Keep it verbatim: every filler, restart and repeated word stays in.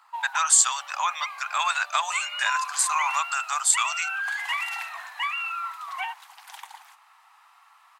الدوري السعودي اول ما اول اول انتقالات كريستيانو رونالدو للدوري السعودي